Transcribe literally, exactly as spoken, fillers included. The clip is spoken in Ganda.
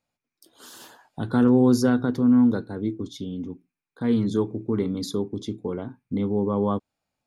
Akalowoozo akatono nga kabi ku kintu kayinza okukulemesa okukikola ne bw'oba wa.